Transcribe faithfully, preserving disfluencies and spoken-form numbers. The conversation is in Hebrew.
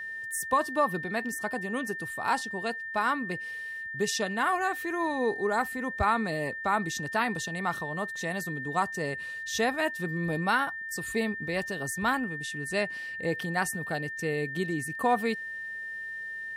לצפות בו, ובאמת משחק הדיינות זה תופעה שקורית פעם ב... בשנה, אולי אפילו, אולי אפילו פעם, פעם בשנתיים, בשנים האחרונות, כשאין איזו מדורת שבט, ובמה צופים ביתר הזמן, ובשביל זה כינסנו כאן את גילי איזיקוביץ'.